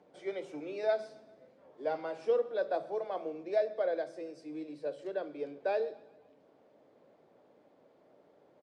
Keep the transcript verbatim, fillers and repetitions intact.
Naciones Unidas, la mayor plataforma mundial para la sensibilización ambiental